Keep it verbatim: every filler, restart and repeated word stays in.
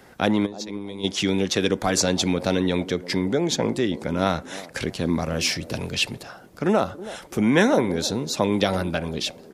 아니면 생명의 기운을 제대로 발산하지 못하는 영적 중병 상태에 있거나 그렇게 말할 수 있다는 것입니다. 그러나 분명한 것은 성장한다는 것입니다.